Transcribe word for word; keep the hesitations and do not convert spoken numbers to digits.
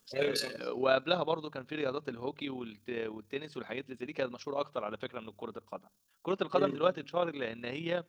ايوه صح. آه، وقبلها برضو كان في رياضات الهوكي والت- والتنس والحاجات اللي زي دي كانت مشهوره اكتر على فكره من كره القدم. كره القدم مم. دلوقتي اتشهر لان هي